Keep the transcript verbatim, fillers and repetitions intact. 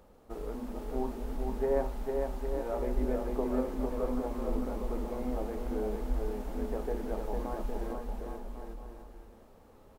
Au d'air, d'air, d'air, avec des verres comme le comme le avec une certaine performance.